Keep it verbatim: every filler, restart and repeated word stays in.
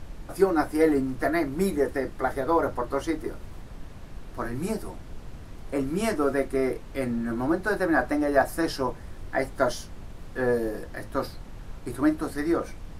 hacia él en internet, miles de plagiadores por todos sitios. Por el miedo. El miedo de que en el momento determinado tenga ya acceso a estos, eh, estos instrumentos de Dios,